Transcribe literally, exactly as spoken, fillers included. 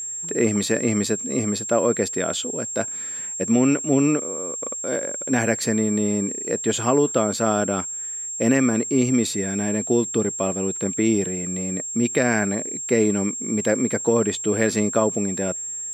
ihmiset, ihmiset, ihmiset oikeasti asuu. Että, että mun, mun nähdäkseni, niin, että jos halutaan saada enemmän ihmisiä näiden kulttuuripalveluiden piiriin, niin mikään keino, mitä, mikä kohdistuu Helsingin kaupunginteatteriin,